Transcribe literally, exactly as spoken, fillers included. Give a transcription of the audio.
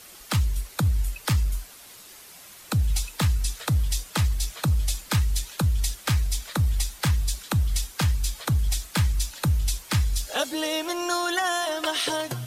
قبل منه لا محد